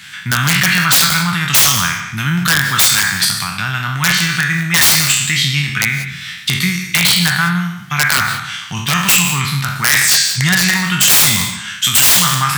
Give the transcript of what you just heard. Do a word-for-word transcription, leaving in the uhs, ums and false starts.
Να μου έχει κάποια βασικά πράγματα για το story. Να μην μου κάνει quest στα πάντα, αλλά να μου έχει, ρε παιδί μου, μια σύνοψη του τι έχει γίνει πριν και τι έχει να κάνω παρακάτω. Ο τρόπος που ακολουθούν τα quests μοιάζει λίγο με το Tsushima. Στο Tsushima το μάθαμε